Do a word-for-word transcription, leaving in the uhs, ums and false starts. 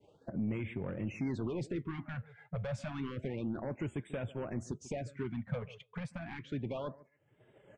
Mayshore, and she is a real estate broker, a best-selling author, and an ultra-successful and success-driven coach. Krista actually developed